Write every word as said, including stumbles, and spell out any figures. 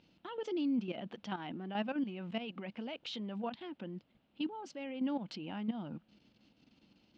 I was in India at the time, and I've only a vague recollection of what happened. He was very naughty, I know.